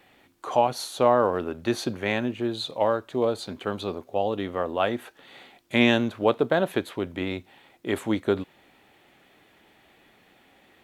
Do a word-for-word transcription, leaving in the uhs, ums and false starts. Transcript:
costs are or the disadvantages are to us in terms of the quality of our life, and what the benefits would be if we could